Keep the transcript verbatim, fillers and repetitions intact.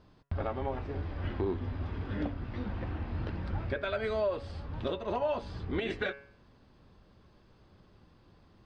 Memo García. Uh. ¿Qué tal, amigos? Nosotros somos mister